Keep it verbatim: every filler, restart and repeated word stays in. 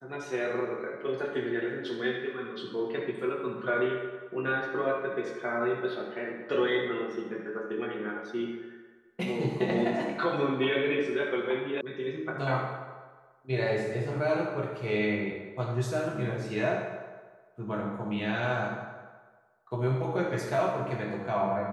Van a ser fuegos artificiales en su mente. Bueno, supongo que a ti fue lo contrario. Una vez probaste pescado y empezó a caer truenos y te empezaste a imaginar así como, como, un, como un día gris. O sea, ¿cuál fue el día? Me tienes impactado. No, mira, es, es raro porque cuando yo estaba en la universidad, pues bueno, comía, comía un poco de pescado porque me tocaba,